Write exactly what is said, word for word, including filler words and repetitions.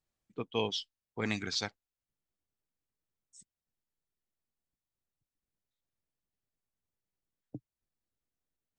Todos pueden ingresar.